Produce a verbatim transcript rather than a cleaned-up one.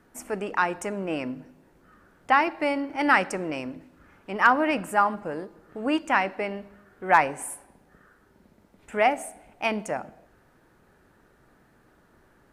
For the item name. Type in an item name. In our example, we type in rice. Press enter.